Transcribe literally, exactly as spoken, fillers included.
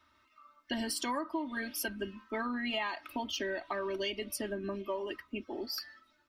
The historical roots of the Buryat culture are related to the Mongolic peoples.